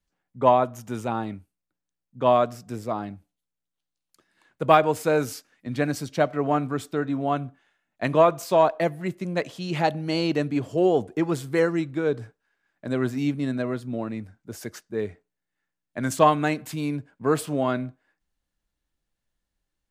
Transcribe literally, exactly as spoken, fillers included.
God's design. God's design. The Bible says in Genesis chapter one, verse thirty-one, and God saw everything that he had made, and behold, it was very good. And there was evening and there was morning, the sixth day. And in Psalm nineteen, verse one,